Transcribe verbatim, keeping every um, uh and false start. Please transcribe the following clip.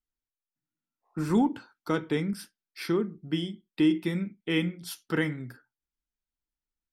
Root cuttings should be taken in spring.